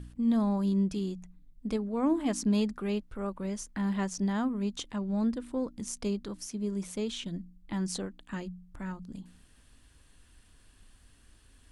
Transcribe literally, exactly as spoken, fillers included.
No, indeed. The world has made great progress and has now reached a wonderful state of civilization, answered I proudly.